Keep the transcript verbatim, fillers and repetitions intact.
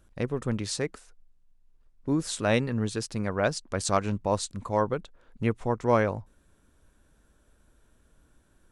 April twenty-sixth. Booth slain in resisting arrest by Sergeant Boston Corbett near Port Royal.